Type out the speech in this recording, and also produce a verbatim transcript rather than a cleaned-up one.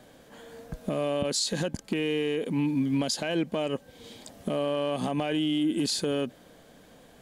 सेहत के मसाइल पर आ, हमारी इस